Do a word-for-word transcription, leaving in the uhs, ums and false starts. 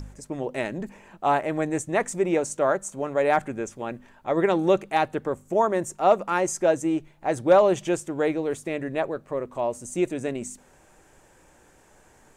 this one will end. Uh, and when this next video starts, the one right after this one, uh, we're going to look at the performance of iSCSI as well as just the regular standard network protocols to see if there's any